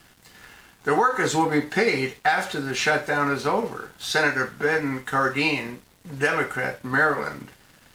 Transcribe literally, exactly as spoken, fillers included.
The workers will be paid after the shutdown is over. Senator Ben Cardin, Democrat, Maryland,